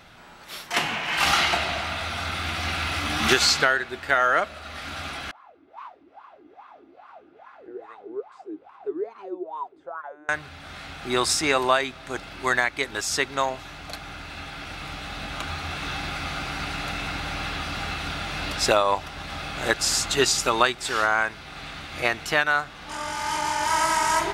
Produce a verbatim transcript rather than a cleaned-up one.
Just started the car up. Everything works. The radio won't turn on. You'll see a light, but we're not getting a signal. So it's just the lights are on. Antenna.